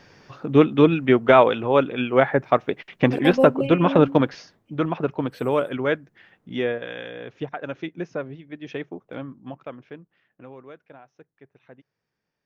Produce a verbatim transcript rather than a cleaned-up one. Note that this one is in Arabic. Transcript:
دول دول بيوجعوا، اللي هو ال- الواحد حرفيا كان يسطا، دول محضر الربابية. كوميكس، دول محضر كوميكس، اللي هو الواد ي... في ح... انا في لسه في فيديو شايفه تمام، مقطع من الفيلم، اللي هو الواد كان على سكة الحديد